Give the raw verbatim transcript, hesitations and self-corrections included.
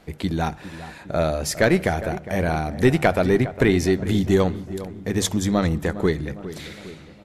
e chi l'ha uh, scaricata era dedicata alle riprese video ed esclusivamente a quelle.